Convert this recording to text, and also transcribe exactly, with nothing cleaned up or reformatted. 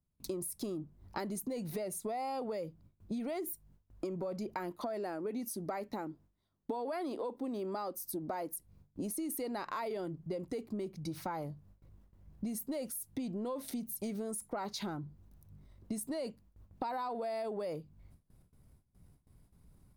im skin, and the snake vex well well. E raise im body and coil am, ready to bite am. But when e open im mouth to bite, e see say na iron dem take make the file. The snake speed no fit even scratch am. The snake para well well.